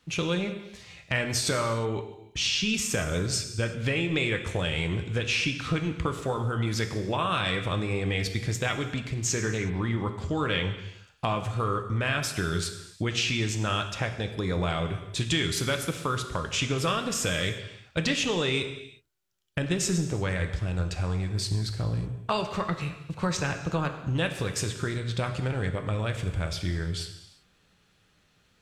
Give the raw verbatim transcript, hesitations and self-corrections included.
essentially. And so she says that they made a claim that she couldn't perform her music live on the A M As because that would be considered a re-recording of her masters, which she is not technically allowed to do. So that's the first part. She goes on to say, additionally, and this isn't the way I plan on telling you this news, Colleen. Oh, of course. Okay, of course not. But go on. Netflix has created a documentary about my life for the past few years.